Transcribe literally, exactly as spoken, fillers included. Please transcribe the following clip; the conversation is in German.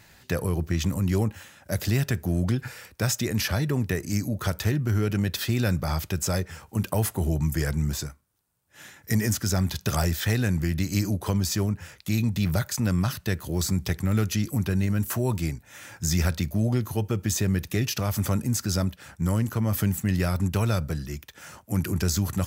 der Europäischen Union erklärte Google, dass die Entscheidung der E U-Kartellbehörde mit Fehlern behaftet sei und aufgehoben werden müsse. In insgesamt drei Fällen will die E U-Kommission gegen die wachsende Macht der großen Technology-Unternehmen vorgehen. Sie hat die Google-Gruppe bisher mit Geldstrafen von insgesamt neun Komma fünf Milliarden Dollar belegt und untersucht noch